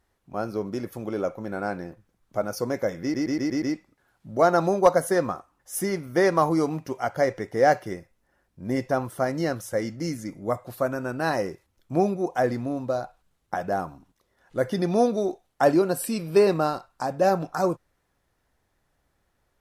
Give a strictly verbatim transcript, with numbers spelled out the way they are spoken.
Mwanzo mbili fungu la kumi na nane panasomeka hivi: Bwana Mungu akasema, si vema huyo mtu akae peke yake, nitamfanyia msaidizi wa kufanana naye. Mungu alimuumba Adamu, lakini Mungu aliona si vema Adamu au